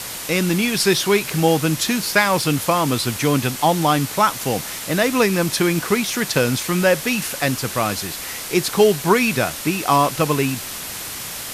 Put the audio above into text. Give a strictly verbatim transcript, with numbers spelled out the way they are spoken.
In the news this week, more than two thousand farmers have joined an online platform enabling them to increase returns from their beef enterprises. It's called Breeder, B R E E